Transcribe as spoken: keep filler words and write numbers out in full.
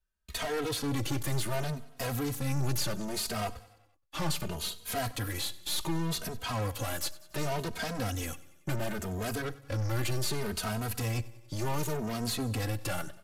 tirelessly to keep things running, everything would suddenly stop. Hospitals, factories, schools, and power plants, they all depend on you. No matter the weather, emergency, or time of day, you're the ones who get it done.